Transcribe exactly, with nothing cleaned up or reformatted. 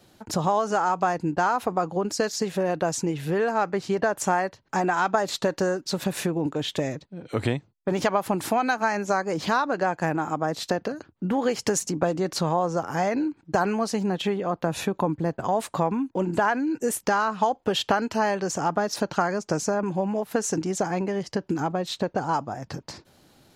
zu Hause arbeiten darf, aber grundsätzlich, wenn er das nicht will, habe ich jederzeit eine Arbeitsstätte zur Verfügung gestellt. Okay. Wenn ich aber von vornherein sage, ich habe gar keine Arbeitsstätte, du richtest die bei dir zu Hause ein, dann muss ich natürlich auch dafür komplett aufkommen. Und dann ist da Hauptbestandteil des Arbeitsvertrages, dass er im Homeoffice in dieser eingerichteten Arbeitsstätte arbeitet.